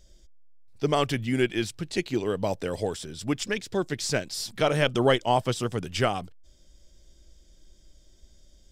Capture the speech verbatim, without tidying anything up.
The mounted unit is particular about their horses, which makes perfect sense. Gotta have the right officer for the job.